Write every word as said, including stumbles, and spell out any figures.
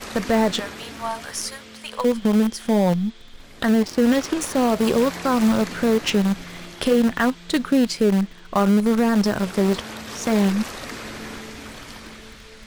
The badger meanwhile assumed the old woman's form, and as soon as he saw the old farmer approaching, came out to greet him on the veranda of the little, saying,